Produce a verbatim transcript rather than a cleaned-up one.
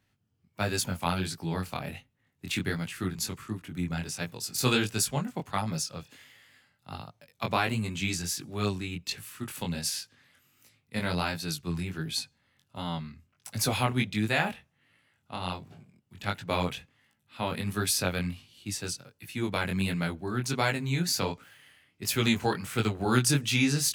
By this my Father is glorified, that you bear much fruit and so prove to be my disciples. So there's this wonderful promise of uh, abiding in Jesus will lead to fruitfulness in our lives as believers. Um, and so how do we do that? Uh, we talked about how in verse seven, he says, if you abide in me and my words abide in you. So it's really important for the words of Jesus